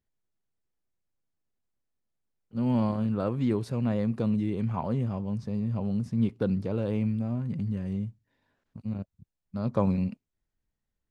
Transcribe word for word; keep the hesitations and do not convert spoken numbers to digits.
Đúng rồi, lỡ ví dụ sau này em cần gì em hỏi thì họ vẫn sẽ họ vẫn sẽ nhiệt tình trả lời em đó, vậy vậy. Đúng rồi. Nó còn